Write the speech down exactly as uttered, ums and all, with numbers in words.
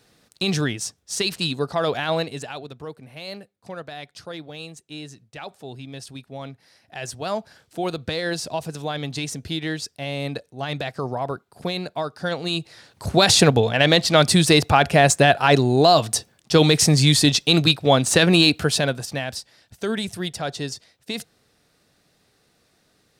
Injuries. Safety, Ricardo Allen is out with a broken hand. Cornerback Trey Waynes is doubtful. He missed week one as well. For the Bears, offensive lineman Jason Peters and linebacker Robert Quinn are currently questionable. And I mentioned on Tuesday's podcast that I loved Joe Mixon's usage in week one. seventy-eight percent of the snaps, thirty-three touches, fifty